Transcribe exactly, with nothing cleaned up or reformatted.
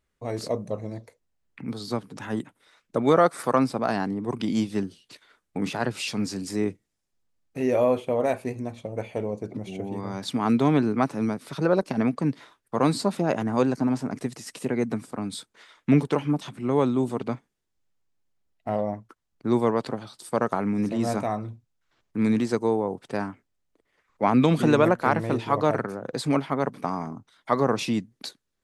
وهيتقدر هناك. بالظبط، ده حقيقة. طب وايه رأيك في فرنسا بقى؟ يعني برج ايفل، ومش عارف الشانزليزيه، هي اه شوارع فيه هناك، شوارع حلوة تتمشى فيها. واسمه عندهم المتحف الم... فخلي بالك يعني ممكن فرنسا فيها، يعني هقول لك انا مثلا اكتيفيتيز كتيرة جدا في فرنسا. ممكن تروح متحف اللي هو اللوفر ده. اه، اللوفر بقى تروح تتفرج على سمعت الموناليزا. عنه. الموناليزا جوه وبتاع. وعندهم في خلي هناك بالك، عارف كمية لوحات. الحجر اسمه إيه؟ الحجر بتاع حجر رشيد.